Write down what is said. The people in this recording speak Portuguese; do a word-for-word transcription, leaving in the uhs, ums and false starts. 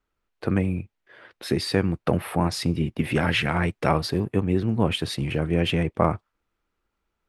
Também, não sei se você é mu- tão fã assim de, de viajar e tal. Eu, eu mesmo gosto, assim. Já viajei aí pra,